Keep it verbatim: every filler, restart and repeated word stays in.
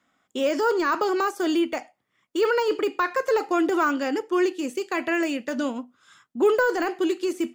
ஏதோ ஞாபகமா சொல்லிட்ட, இவனை இப்படி பக்கத்துல கொண்டு வாங்கன்னு புலிகேசி கட்டளை இட்டதும் குண்டோதரன் புலிகேசி